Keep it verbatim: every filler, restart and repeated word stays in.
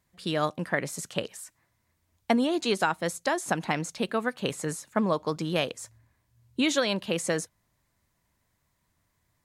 Peel, and Curtis's case. And the A G's office does sometimes take over cases from local D As, usually in cases